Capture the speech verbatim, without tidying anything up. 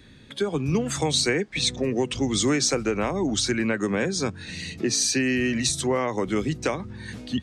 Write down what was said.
Acteurs non français, puisqu'on retrouve Zoé Saldana ou Selena Gomez, et c'est l'histoire de Rita qui